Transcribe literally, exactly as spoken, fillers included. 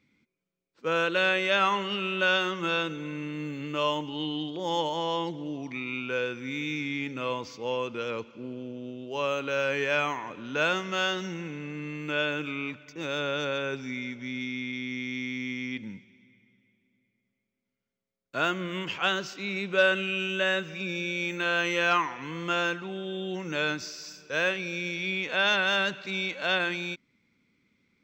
فَلَيَعْلَمَنَّ اللَّهُ الَّذِينَ صَدَقُوا وَلَيَعْلَمَنَّ الْكَاذِبِينَ أَمْ حَسِبَ الَّذِينَ يَعْمَلُونَ السَّيِّئَاتِ أَن